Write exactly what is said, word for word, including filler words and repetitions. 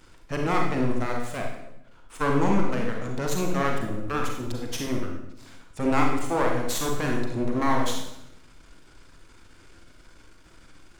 had not been without effect, for a moment later a dozen guardsmen burst into the chamber, though not before it had so bent and demolished